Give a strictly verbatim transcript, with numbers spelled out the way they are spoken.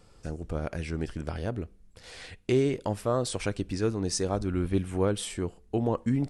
C'est un groupe à, à géométrie de variables. Et enfin, sur chaque épisode, on essaiera de lever le voile sur au moins une